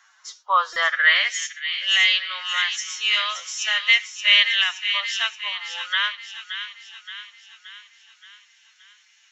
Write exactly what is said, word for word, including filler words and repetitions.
Després de res, la inhumació s'ha de fer en la fossa comuna.